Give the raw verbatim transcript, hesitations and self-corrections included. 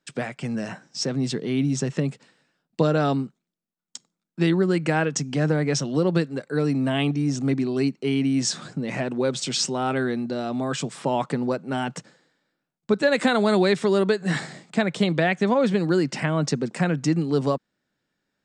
back in the seventies or eighties, I think. But um, they really got it together, I guess, a little bit in the early nineties, maybe late eighties, when they had Webster Slaughter and uh, Marshall Faulk and whatnot. But then it kind of went away for a little bit, kind of came back. They've always been really talented, but kind of didn't live up